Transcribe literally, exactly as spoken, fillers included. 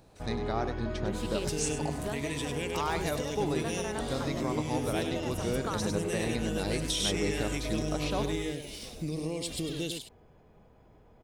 Thank God I didn't try to do that. I have fully done things around the home that I think look good, and then a bang in the night, and I wake up to a shelf.